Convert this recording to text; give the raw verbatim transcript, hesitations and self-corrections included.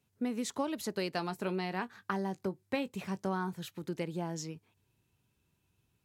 Με δυσκόλεψε το «Ήταν μαστρομέρα», αλλά το πέτυχα το άνθος που του ταιριάζει.